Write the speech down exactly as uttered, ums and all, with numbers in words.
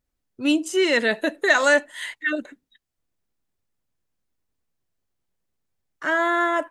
Mentira! Ela. ela- Ah,